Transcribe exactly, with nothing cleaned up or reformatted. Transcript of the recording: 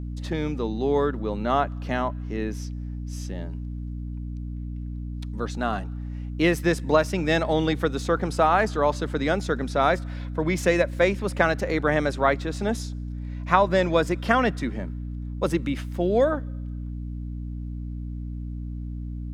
whom the Lord will not count his sin. Verse nine. Is this blessing then only for the circumcised or also for the uncircumcised? For we say that faith was counted to Abraham as righteousness. How then was it counted to him? Was it before